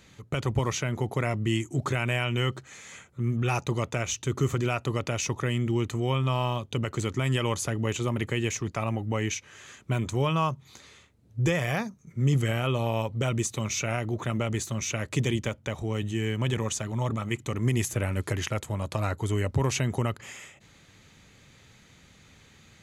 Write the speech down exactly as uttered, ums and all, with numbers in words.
Petro Poroshenko korábbi ukrán elnök látogatást, külföldi látogatásokra indult volna, többek között Lengyelországba és az Amerikai Egyesült Államokba is ment volna, de mivel a belbiztonság, ukrán belbiztonság kiderítette, hogy Magyarországon Orbán Viktor miniszterelnökkel is lett volna találkozója Poroshenkónak,